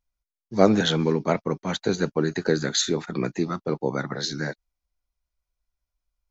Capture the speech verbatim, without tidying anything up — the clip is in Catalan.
Van desenvolupar propostes de polítiques d'acció afirmativa pel govern brasiler.